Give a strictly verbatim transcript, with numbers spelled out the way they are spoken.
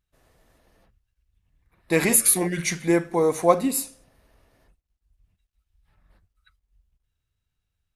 Tes risques sont multipliés po- fois dix.